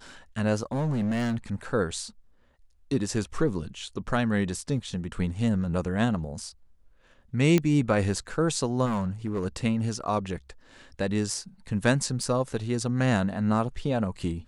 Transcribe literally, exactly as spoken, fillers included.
and as only man can curse, it is his privilege, the primary distinction between him and other animals. Maybe by his curse alone he will attain his object, that is, convince himself that he is a man and not a piano key.